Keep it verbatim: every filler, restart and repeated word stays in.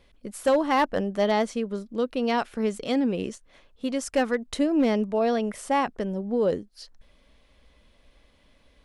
It so happened that as he was looking out for his enemies, he discovered two men boiling sap in the woods.